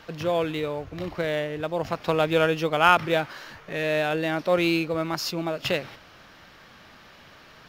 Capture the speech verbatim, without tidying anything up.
Jolly o comunque il lavoro fatto alla Viola Reggio Calabria, eh, allenatori come Massimo Mata, cioè